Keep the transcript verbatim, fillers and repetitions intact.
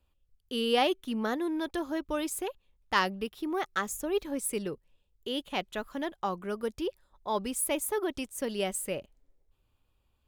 A I কিমান উন্নত হৈ পৰিছে তাক দেখি মই আচৰিত হৈছিলোঁ। এই ক্ষেত্ৰখনত অগ্ৰগতি অবিশ্বাস্য গতিত চলি আছে।